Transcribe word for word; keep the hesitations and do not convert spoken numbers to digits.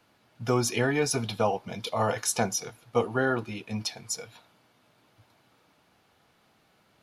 Those areas of development are extensive, but rarely intensive.